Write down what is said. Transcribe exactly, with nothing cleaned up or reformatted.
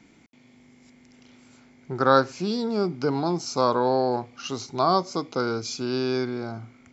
графиня де монсоро шестнадцатая серия